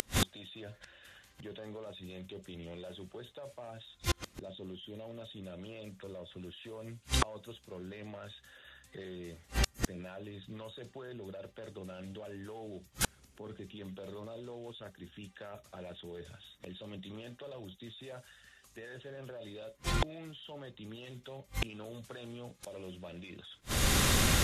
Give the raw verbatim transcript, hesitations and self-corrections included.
justicia, yo tengo la siguiente opinión. La supuesta paz, la solución a un hacinamiento, la solución a otros problemas eh, penales, no se puede lograr perdonando al lobo, porque quien perdona al lobo sacrifica a las ovejas. El sometimiento a la justicia debe ser en realidad un sometimiento y no un premio para los bandidos.